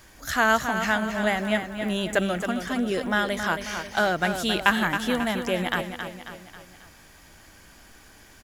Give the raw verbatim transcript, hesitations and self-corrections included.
ค่าของทางโรงแรมเนี่ยมีจำนวนค่อนข้างเยอะมากเลยค่ะเออบางทีอาหารที่โรงแรมเตรียมเนี่ยอาจ